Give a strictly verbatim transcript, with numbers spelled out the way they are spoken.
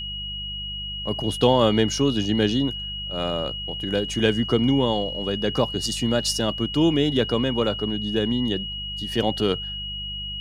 Un Constant, euh, même chose, j'imagine. Euh, bon, tu l'as, tu l'as vu comme nous, hein, on, on va être d'accord que six huit matchs, c'est un peu tôt, mais il y a quand même, voilà, comme le dit Damien, il y a différentes euh,